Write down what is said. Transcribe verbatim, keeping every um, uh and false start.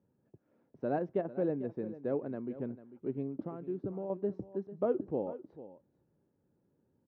So let's get filling this in still, and then we can we can try and do some more of this this boat port.